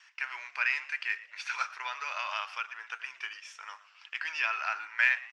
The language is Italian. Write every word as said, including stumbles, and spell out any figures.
che avevo un parente che mi stava provando a, a far diventare interista, no? E quindi al, al me